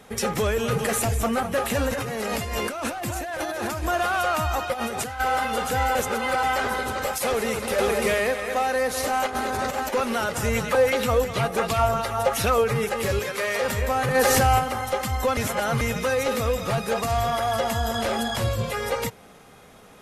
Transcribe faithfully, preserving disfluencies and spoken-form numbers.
बोल के सपना देखल हमरा अपन जान जासना छोड़ी चल गए परेशान कोना जीवे हो भगवान छोड़ी चल गए परेशान कोना जीवे हो भगवान।